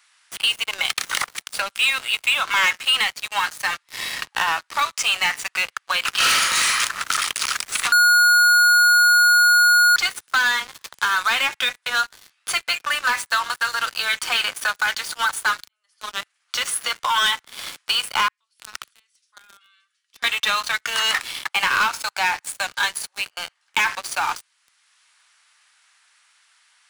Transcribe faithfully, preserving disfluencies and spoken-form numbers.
It's easy to mix. So if you if you don't mind peanuts, you want some uh, protein, that's a good way to get it. So, just fun. Uh, right after a feel, typically my stomach's a little irritated, so if I just want something to sort of just sip on, these apple sauces from Trader Joe's are good, and I also got some unsweetened applesauce.